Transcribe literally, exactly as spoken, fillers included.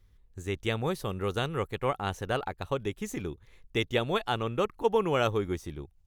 যেতিয়া মই চন্দ্ৰযান ৰকেটৰ আঁচ এডাল আকাশত দেখিছিলোঁ তেতিয়া মই আনন্দত ক'ব নোৱাৰা হৈ গৈছিলোঁ।